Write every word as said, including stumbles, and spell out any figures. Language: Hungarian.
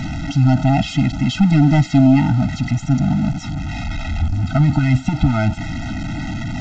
kihatársértés? Hogyan definiálhatjuk ezt a dolgot? Amikor egy szituáció